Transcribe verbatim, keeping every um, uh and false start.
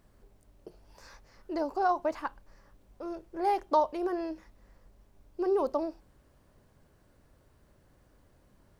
เดี๋ยวก็ออกไปถามเลขโต๊ะนี่มันมันอยู่ตรง